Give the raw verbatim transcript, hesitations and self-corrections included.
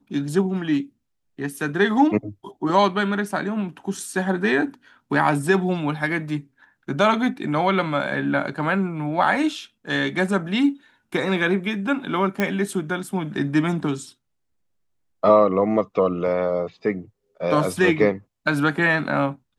يجذبهم ليه، يستدرجهم مم. ويقعد بقى يمارس عليهم طقوس السحر ديت، ويعذبهم والحاجات دي. لدرجة إن هو لما لا- كمان هو عايش آه، جذب ليه كائن غريب جدا، اللي هو الكائن الأسود ده اللي اسمه الديمنتوس. اه، اللي هم بتوع السجن، بتوع آه، السجن، أزبكان. أزبكان اه.